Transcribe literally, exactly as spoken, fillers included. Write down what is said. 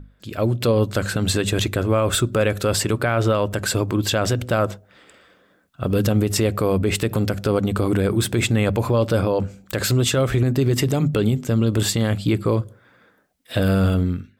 auto, tak jsem si začal říkat, wow, super, jak to asi dokázal, tak se ho budu třeba zeptat. A byly tam věci jako běžte kontaktovat někoho, kdo je úspěšný a pochvalte ho. Tak jsem začal všechny ty věci tam plnit, tam byly prostě nějaký jako um,